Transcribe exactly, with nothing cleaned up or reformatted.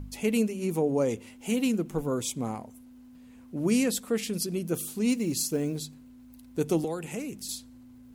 hating the evil way, hating the perverse mouth. We as Christians need to flee these things that the Lord hates.